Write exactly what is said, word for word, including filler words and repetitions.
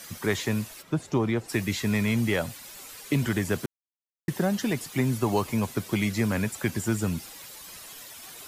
Depression, the story of sedition in India. In today's episode, Chitranshul explains the working of the Collegium and its criticisms.